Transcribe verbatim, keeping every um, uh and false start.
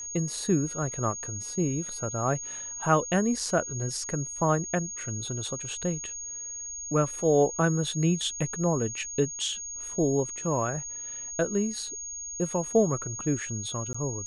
In sooth, I cannot conceive, said I, how any Satanists can find entrance into such a state. Wherefore I must needs acknowledge it full of joy, at least if our former conclusions are to hold.